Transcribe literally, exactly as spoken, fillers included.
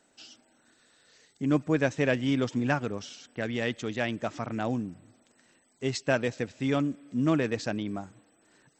Y no puede hacer allí los milagros que había hecho ya en Cafarnaún. Esta decepción no le desanima.